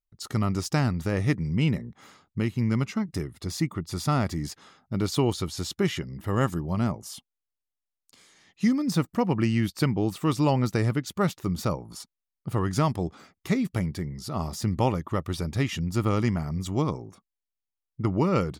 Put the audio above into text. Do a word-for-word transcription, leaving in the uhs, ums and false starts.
can understand their hidden meaning, making them attractive to secret societies and a source of suspicion for everyone else. Humans have probably used symbols for as long as they have expressed themselves. For example, cave paintings are symbolic representations of early man's world. The word